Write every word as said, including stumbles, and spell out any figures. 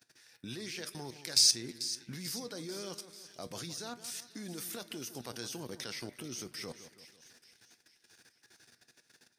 légèrement cassée, lui vaut d'ailleurs à Brisa une flatteuse comparaison avec la chanteuse Björk.